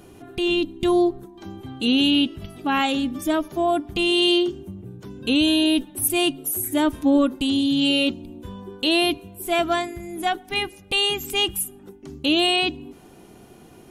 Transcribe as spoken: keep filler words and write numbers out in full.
forty-two. eight fives are forty. eight sixes are forty-eight. eight sevens are fifty-six. eight